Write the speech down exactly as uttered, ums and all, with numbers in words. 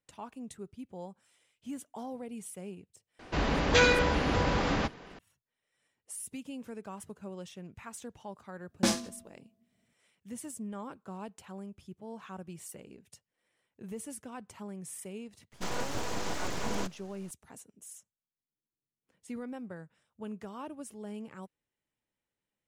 talking to a people he has already saved. Speaking for the Gospel Coalition, Pastor Paul Carter put it this way: this is not God telling people how to be saved. This is God telling saved people how to enjoy his presence. See, remember, when God was laying out